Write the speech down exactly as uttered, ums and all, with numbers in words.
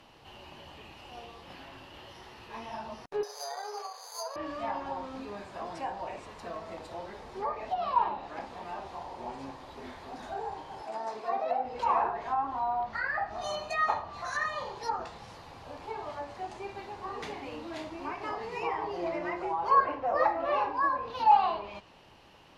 Yeah, well, he was the only boy until his older sister wrapped him up. Okay, well, let's go see if we can find any. Might not be any. It might be boring, but we're going to.